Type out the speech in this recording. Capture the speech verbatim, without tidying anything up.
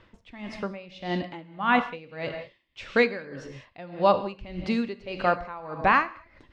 transformation, and my favorite, triggers, and what we can do to take our power back